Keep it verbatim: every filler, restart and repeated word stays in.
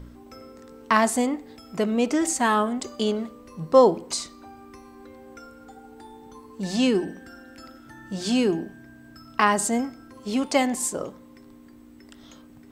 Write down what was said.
as in the middle sound in boat. U, U, as in utensil.